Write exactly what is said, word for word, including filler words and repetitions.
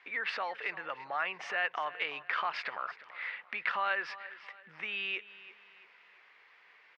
yourself into the mindset of a customer, because the